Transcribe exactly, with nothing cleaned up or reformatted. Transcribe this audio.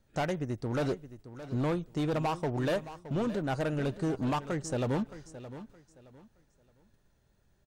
தடை விதித்துள்ளது. நோய் தீவிரமாக உள்ள மூன்று நகரங்களுக்கு மக்கள் செல்லவும்